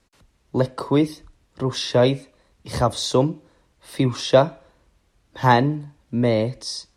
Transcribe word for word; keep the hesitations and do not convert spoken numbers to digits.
lecwydd, Rwsiaidd, uchafswm, ffiwsia, mhen, mêts